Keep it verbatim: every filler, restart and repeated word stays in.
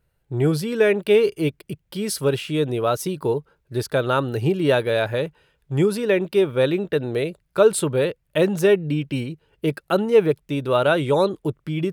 New Zealand के एक इक्कीस वर्षीय निवासी को, जिसका नाम नहीं लिया गया है, न्यूज़ीलैंड के वेलिंगटन में कल सुबह एनज़ेडडीटी एक अन्य व्यक्ति द्वारा यौन उत्पीड़ित